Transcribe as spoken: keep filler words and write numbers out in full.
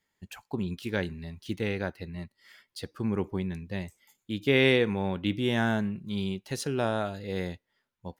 조금 인기가 있는, 기대가 되는 제품으로 보이는데, 이게 뭐 리비안이 테슬라의 뭐